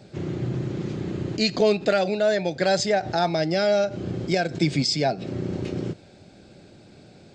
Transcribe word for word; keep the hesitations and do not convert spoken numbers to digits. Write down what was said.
y contra una democracia amañada y artificial.